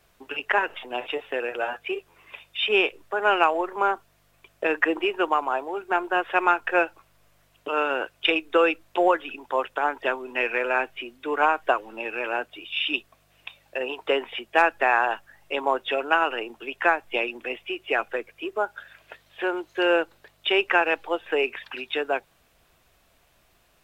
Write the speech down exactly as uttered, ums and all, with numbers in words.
implicați în aceste relații și până la urmă, gândindu-mă mai mult, mi-am dat seama că uh, cei doi poli importanți a unei relații, durata unei relații și uh, intensitatea emoțională, implicația, investiția afectivă, sunt uh, cei care pot să explice dacă